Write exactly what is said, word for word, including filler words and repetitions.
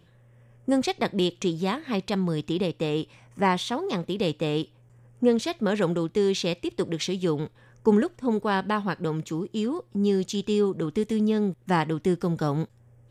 Ngân sách đặc biệt trị giá hai trăm mười tỷ đài tệ và sáu nghìn tỷ đài tệ. Ngân sách mở rộng đầu tư sẽ tiếp tục được sử dụng, cùng lúc thông qua ba hoạt động chủ yếu như chi tiêu, đầu tư tư nhân và đầu tư công cộng.